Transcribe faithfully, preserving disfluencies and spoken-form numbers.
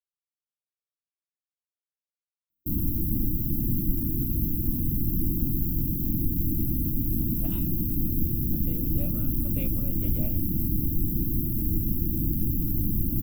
Phá tiêu dễ mà, phá tiêu mùa này chơi dễ.